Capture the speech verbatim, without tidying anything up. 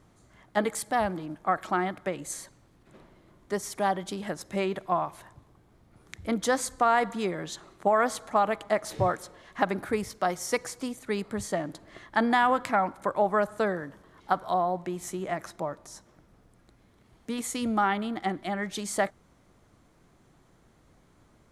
and expanding our client base. This strategy has paid off. In just five years, forest product exports have increased by sixty-three percent and now account for over a third of all B C exports. B C mining and energy sector